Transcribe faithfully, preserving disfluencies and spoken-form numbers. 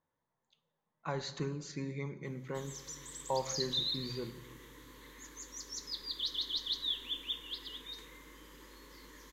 I still see him in front of his easel.